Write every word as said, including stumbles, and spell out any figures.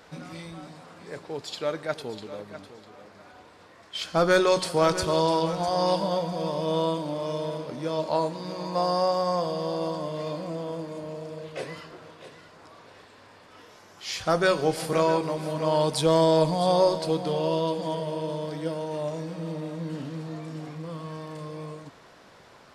Ekotçuları qət oldular. Şəb lütfata ya Allah, şəb غفران و مناجات و دعا